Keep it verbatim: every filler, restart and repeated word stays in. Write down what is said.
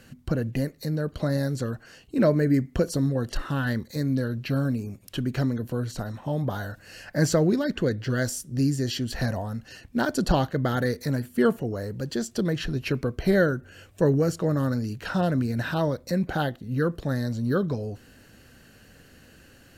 put a dent in their plans, or, you know, maybe put some more time in their journey to becoming a first-time home buyer. And so we like to address these issues head on, not to talk about it in a fearful way, but just to make sure that you're prepared for what's going on in the economy and how it impacts your plans and your goals.